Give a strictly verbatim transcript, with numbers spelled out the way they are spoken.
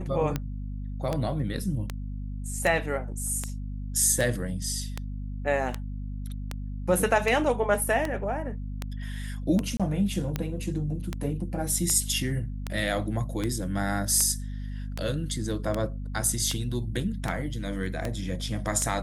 Qual, qual o nome mesmo? Severance. Severance. É. Você tá vendo alguma série agora? Ultimamente eu não tenho tido muito tempo pra assistir é, alguma coisa, mas antes eu tava assistindo bem tarde, na verdade, já tinha passado